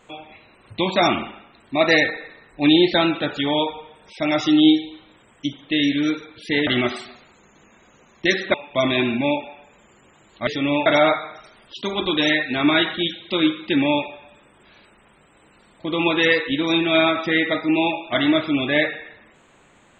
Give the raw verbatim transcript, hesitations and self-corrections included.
土山までお兄さんたちを探しに行っているせいであります。ですから場面も、そのから一言で生意気と言っても、子供でいろいろな性格もありますので、